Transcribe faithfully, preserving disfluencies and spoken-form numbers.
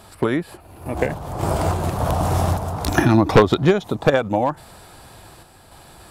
please. Okay. And I'm going to close it just a tad more.